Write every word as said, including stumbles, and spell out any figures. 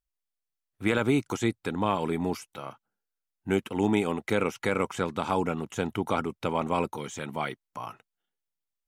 Vielä viikko sitten maa oli mustaa. Nyt lumi on kerros kerrokselta haudannut sen tukahduttavan valkoiseen vaippaan.